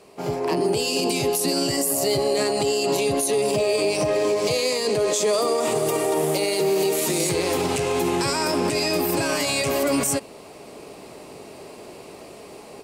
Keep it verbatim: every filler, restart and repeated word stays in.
I need you to listen, I need you to hear, and don't show any fear. I've been flying from